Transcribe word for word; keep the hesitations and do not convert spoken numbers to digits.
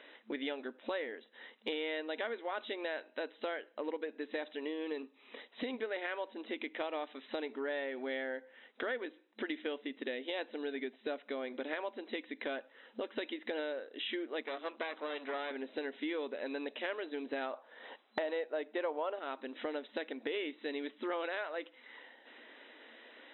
with younger players. And like I was watching that that start a little bit this afternoon and seeing Billy Hamilton take a cut off of Sonny Gray, where Gray was pretty filthy today. He had some really good stuff going, but Hamilton takes a cut. Looks like he's going to shoot like a humpback line drive in the center field, and then the camera zooms out, and it like did a one-hop in front of second base, and he was thrown out. Like,